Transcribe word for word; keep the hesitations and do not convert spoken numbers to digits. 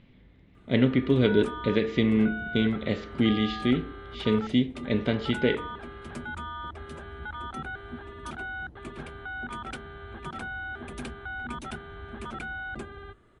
I know people have the exact same name as Gui Lishui, Shen Si, and Tan Chi Tae.